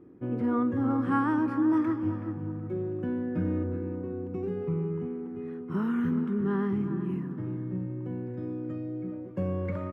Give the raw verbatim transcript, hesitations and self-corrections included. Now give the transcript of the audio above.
You don't know how to lie or undermine you.